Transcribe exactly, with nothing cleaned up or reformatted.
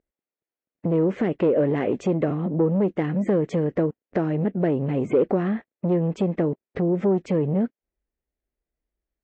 Nếu phải kể ở lại trên đó bốn mươi tám giờ chờ tàu, toi mất bảy ngày dễ quá, nhưng trên tàu, thú vui trời nước.